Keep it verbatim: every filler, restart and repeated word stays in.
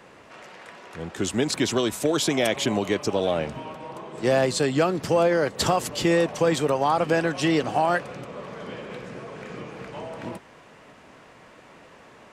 And Kuzminskas really forcing action will get to the line. Yeah, he's a young player, a tough kid, plays with a lot of energy and heart.